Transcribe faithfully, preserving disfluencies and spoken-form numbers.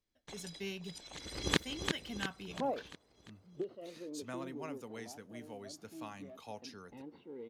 is a big thing that cannot be ignored. So, Melanie, one of the ways that we've always defined culture at the,